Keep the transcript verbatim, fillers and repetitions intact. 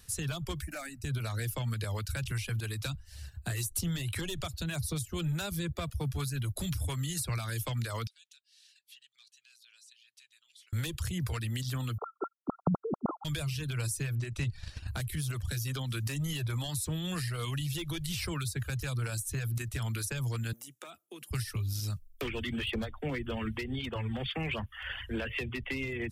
c'est l'impopularité de la réforme des retraites. Le chef de l'État a estimé que les partenaires sociaux n'avaient pas proposé de compromis sur la réforme des retraites. Philippe Martinez de la C G T dénonce le mépris pour les millions de... Berger de la C F D T accuse le président de déni et de mensonge. Olivier Gaudichaud, le secrétaire de la C F D T en Deux-Sèvres, ne dit pas autre chose. Aujourd'hui, M. Macron est dans le déni et dans le mensonge. La C F D T